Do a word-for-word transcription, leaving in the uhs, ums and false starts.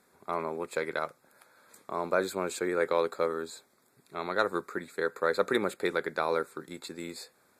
I don't know, we'll check it out. Um, but I just want to show you like all the covers. Um, I got it for a pretty fair price. I pretty much paid like a dollar for each of these.